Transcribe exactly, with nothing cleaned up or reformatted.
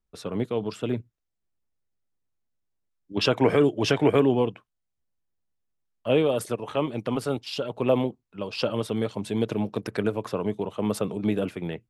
سيراميك او بورسلين. وشكله حلو وشكله حلو برضه. ايوه، اصل الرخام انت مثلا الشقه كلها مم... لو الشقه مثلا مية وخمسين متر ممكن تكلفك سيراميك ورخام مثلا قول مية ألف جنيه.